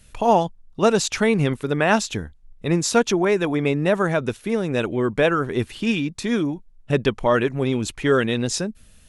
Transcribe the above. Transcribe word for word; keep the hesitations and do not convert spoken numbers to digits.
Paul, let us train him for the master, and in such a way that we may never have the feeling that it were better if he, too, had departed when he was pure and innocent.